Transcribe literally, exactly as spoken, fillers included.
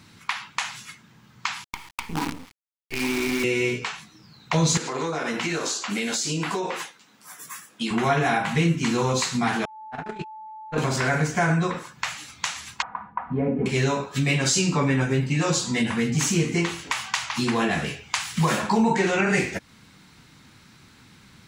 Eh, once por dos da veintidós, menos cinco igual a veintidós más la veintidós se va restando y ahí te quedó menos cinco menos veintidós menos veintisiete igual a B. Bueno, ¿cómo quedó la recta?